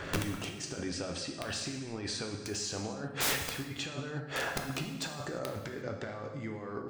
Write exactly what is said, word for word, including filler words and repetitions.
new case studies of are seemingly so dissimilar to each other. Um, can you talk a bit about your